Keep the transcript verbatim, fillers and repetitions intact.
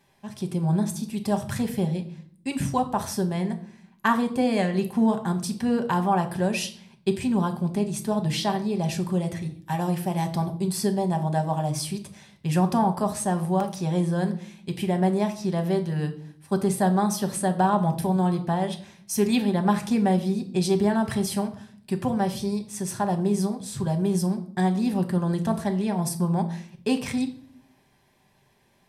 qui était mon instituteur préféré, une fois par semaine, arrêtait les cours un petit peu avant la cloche et puis nous racontait l'histoire de Charlie et la chocolaterie. Alors il fallait attendre une semaine avant d'avoir la suite, mais j'entends encore sa voix qui résonne et puis la manière qu'il avait de frotter sa main sur sa barbe en tournant les pages. Ce livre, il a marqué ma vie et j'ai bien l'impression que pour ma fille, ce sera La maison sous la maison, un livre que l'on est en train de lire en ce moment, écrit